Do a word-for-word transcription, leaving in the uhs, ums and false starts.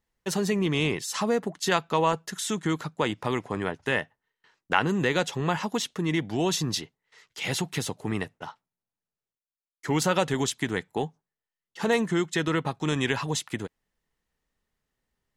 선생님이 사회복지학과와 특수교육학과 입학을 권유할 때 나는 내가 정말 하고 싶은 일이 무엇인지 계속해서 고민했다. 교사가 되고 싶기도 했고 현행 교육제도를 바꾸는 일을 하고 싶기도 했다.